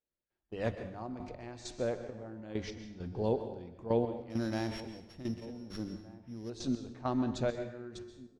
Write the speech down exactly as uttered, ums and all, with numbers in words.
the economic aspect of our nation, the, glo- the growing international tensions, and you listen to the commentators,